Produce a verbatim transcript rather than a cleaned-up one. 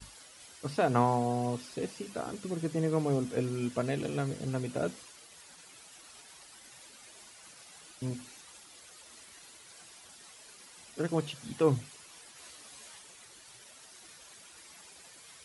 O sea, no sé si tanto porque tiene como el, el panel en la, en la mitad. Mm, Era como chiquito.